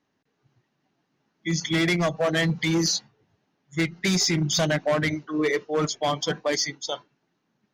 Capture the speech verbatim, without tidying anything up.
His leading opponent is Whitey Simpson, according to a poll sponsored by Simpson.